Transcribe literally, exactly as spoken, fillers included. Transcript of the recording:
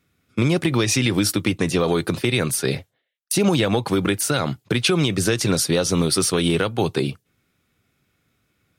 Меня пригласили выступить на деловой конференции. Тему я мог выбрать сам, причем не обязательно связанную со своей работой.